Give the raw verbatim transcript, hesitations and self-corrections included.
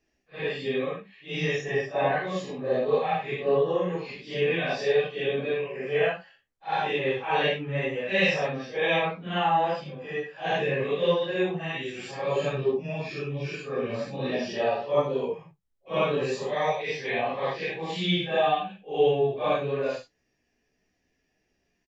presión y desde estar acostumbrado a que todo lo que quieren hacer o quieren ver lo que sea, a tener a la inmediatez, a no esperar nada, sino que a tenerlo todo de una, y eso está causando muchos, muchos problemas como de ansiedad cuando, cuando les toca esperar cualquier cosita o cuando las